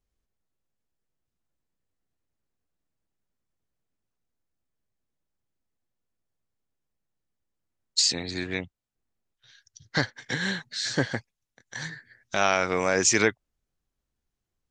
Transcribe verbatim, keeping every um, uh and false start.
Sí, sí, sí. Ah, como decir,